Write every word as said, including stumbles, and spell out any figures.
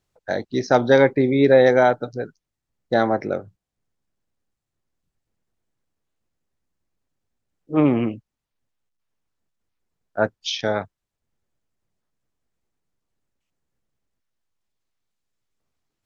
है कि सब जगह टीवी रहेगा तो फिर क्या मतलब। हम्म हम्म, अच्छा।